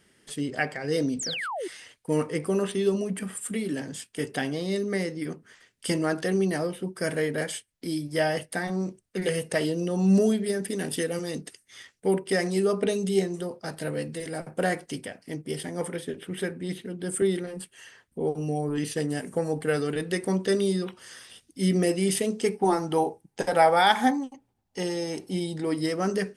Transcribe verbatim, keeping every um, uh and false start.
sí, académicas. Co- He conocido muchos freelance que están en el medio, que no han terminado sus carreras y ya están, les está yendo muy bien financieramente, porque han ido aprendiendo a través de la práctica. Empiezan a ofrecer sus servicios de freelance como diseñar, como creadores de contenido y me dicen que cuando trabajan eh, y lo llevan después